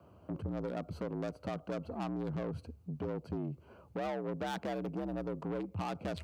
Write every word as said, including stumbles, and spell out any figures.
To another episode of Let's Talk Dubs. I'm your host, Bill T. Well, we're back at it again. Another great podcast